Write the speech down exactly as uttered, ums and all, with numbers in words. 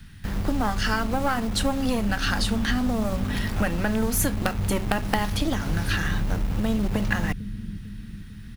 คุณหมอคะเมื่อวานช่วงเย็นนะคะช่วงห้าโมงเหมือนมันรู้สึกแบบเจ็บแป๊บๆที่หลังนะคะแบบไม่รู้เป็นอะไร